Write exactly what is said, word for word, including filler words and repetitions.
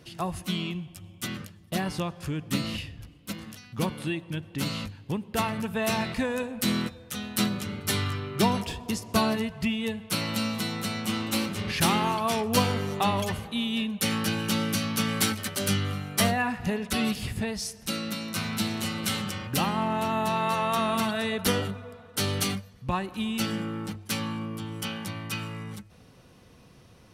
auf ihn, er sorgt für dich. Gott segnet dich und deine Werke. Gott ist bei dir. Schaue auf ihn. Er hält dich fest. Bleibe bei ihm.